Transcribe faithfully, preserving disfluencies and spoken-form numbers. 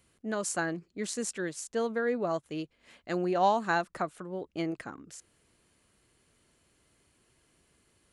No, son, your sister is still very wealthy, and we all have comfortable incomes.